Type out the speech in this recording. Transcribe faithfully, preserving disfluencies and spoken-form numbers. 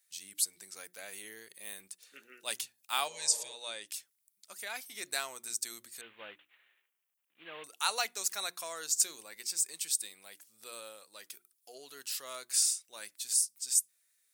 Jeeps and things like that here. And, mm-hmm. like, I always felt like, okay, I can get down with this dude because, like, you know, I like those kind of cars too. Like, it's just interesting. Like, the, like, older trucks, like, just, just,